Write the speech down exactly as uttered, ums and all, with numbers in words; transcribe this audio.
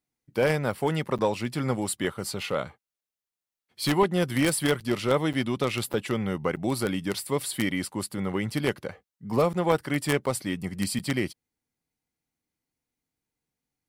Тая на фоне продолжительного успеха США. Сегодня две сверхдержавы ведут ожесточенную борьбу за лидерство в сфере искусственного интеллекта, главного открытия последних десятилетий.